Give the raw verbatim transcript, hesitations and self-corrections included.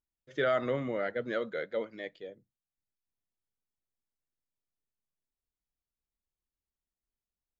كتير عنهم وعجبني قوي الجو هناك يعني.